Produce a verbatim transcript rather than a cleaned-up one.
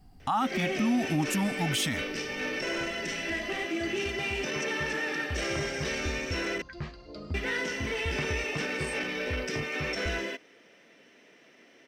આ કેટલું ઊંચું ઉગશે?